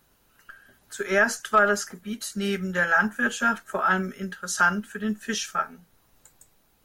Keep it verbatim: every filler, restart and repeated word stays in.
Zuerst war das Gebiet neben der Landwirtschaft vor allem interessant für den Fischfang.